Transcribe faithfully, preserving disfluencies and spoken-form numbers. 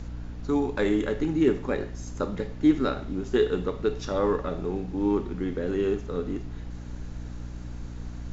So I, I think this is quite subjective lah. You said adopted child are no good, rebellious, all this.